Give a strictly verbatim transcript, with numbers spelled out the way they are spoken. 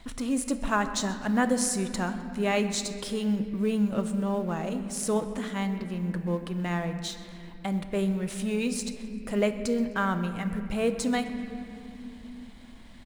After his departure, another suitor, the aged King Ring of Norway, sought the hand of Ingeborg in marriage, and being refused, collected an army and prepared to make